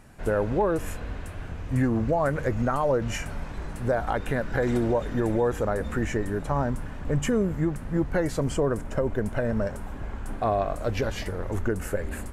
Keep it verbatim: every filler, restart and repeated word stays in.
They're worth, you one, acknowledge that I can't pay you what you're worth and I appreciate your time, and two, you, you pay some sort of token payment, uh, a gesture of good faith.